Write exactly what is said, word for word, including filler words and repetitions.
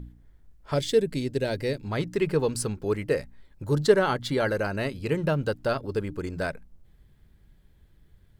ஹர்ஷருக்கு எதிராக மைத்திரக வம்சம் போரிட குர்ஜரா ஆட்சியாளரான இரண்டாம் தத்தா உதவி புரிந்தார்.